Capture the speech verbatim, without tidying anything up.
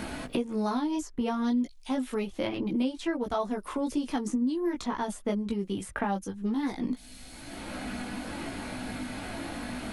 It lies beyond everything. Nature, with all her cruelty, comes nearer to us than do these crowds of men.